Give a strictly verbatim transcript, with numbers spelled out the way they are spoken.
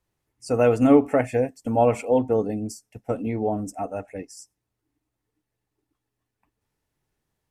So there was no pressure to demolish old buildings to put new ones at their place.